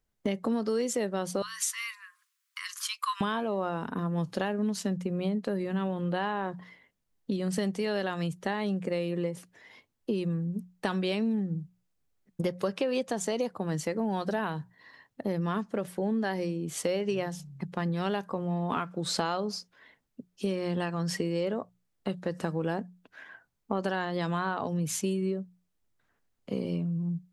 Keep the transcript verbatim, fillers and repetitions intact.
Es como tú dices, pasó de ser chico malo a, a mostrar unos sentimientos y una bondad y un sentido de la amistad increíbles. Y mm, también, después que vi estas series, comencé con otras eh, más profundas y serias españolas como Acusados, que la considero espectacular. Otra llamada Homicidio. eh,